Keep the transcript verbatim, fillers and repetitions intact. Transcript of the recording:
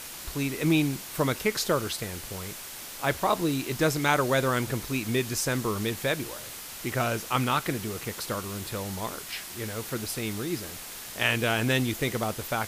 complete. I mean, from a Kickstarter standpoint, I probably, it doesn't matter whether I'm complete mid-December or mid-February, because I'm not going to do a Kickstarter until March, you know, for the same reason. And uh, and then you think about the fact